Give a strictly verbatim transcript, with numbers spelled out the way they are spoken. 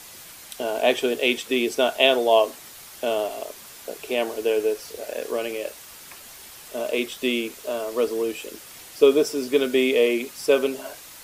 uh, actually an H D. It's not analog uh, camera there that's uh, running at uh, H D uh, resolution. So this is going to be a seven